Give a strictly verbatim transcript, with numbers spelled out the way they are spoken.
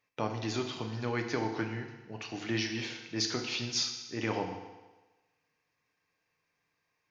Parmi les autres minorités reconnues, on trouve les Juifs, les Skogfins et les Roms.